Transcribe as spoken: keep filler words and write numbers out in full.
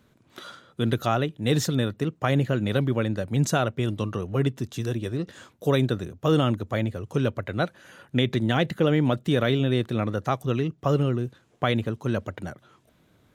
இன்று காலை நெரிசல் நேரத்தில் பயணிகள் நிரம்பி வழிந்த மின்சார பேருந்தொன்று வெடித்து சிதறியதில் குறைந்தது பதினான்கு பயணிகள் கொல்லப்பட்டனர். நேற்று ஞாயிற்றுக்கிழமை மத்திய ரயில் நிலையத்தில் நடந்த தாக்குதலில் பதினேழு பயணிகள் கொல்லப்பட்டனர்.